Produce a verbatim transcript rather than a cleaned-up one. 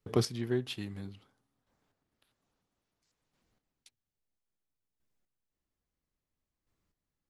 É pra se divertir mesmo.